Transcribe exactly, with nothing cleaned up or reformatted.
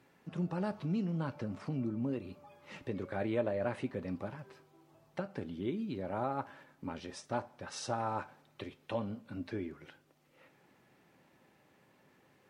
într-un palat minunat în fundul mării, pentru că Ariela era fiică de împărat. Tatăl ei era majestatea sa Triton întâiul.